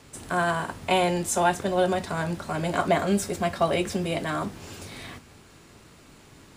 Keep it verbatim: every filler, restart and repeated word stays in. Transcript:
Uh, and so I spend a lot of my time climbing up mountains with my colleagues from Vietnam.